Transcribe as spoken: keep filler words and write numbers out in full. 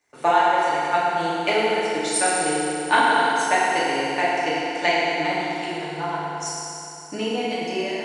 The virus and accompanying illness, which suddenly and unexpectedly affected and claimed many human lives. Near and dear